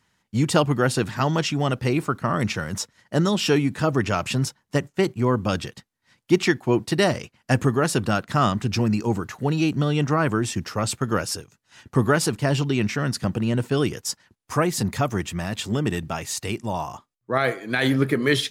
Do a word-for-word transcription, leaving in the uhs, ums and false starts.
You tell Progressive how much you want to pay for car insurance, and they'll show you coverage options that fit your budget. Get your quote today at Progressive dot com to join the over twenty-eight million drivers who trust Progressive. Progressive Casualty Insurance Company and Affiliates. Price and coverage match limited by state law. Right. Now you look at Michigan,